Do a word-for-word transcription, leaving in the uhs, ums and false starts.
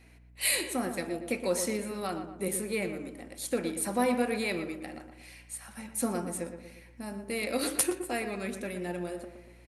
そうなんですよ。もう結構シーズンワンデスゲームみたいな、一人サバイバルゲームみたいな。サバイバそうなんですよ。なんで、本当最後の一人になるまで。